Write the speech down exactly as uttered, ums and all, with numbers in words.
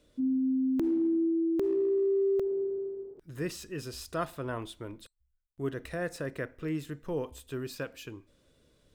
This is a staff announcement. Would a caretaker please report to reception?